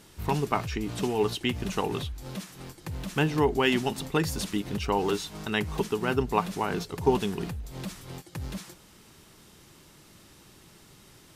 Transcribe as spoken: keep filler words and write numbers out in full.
from the battery to all the speed controllers. Measure out where you want to place the speed controllers and then cut the red and black wires accordingly.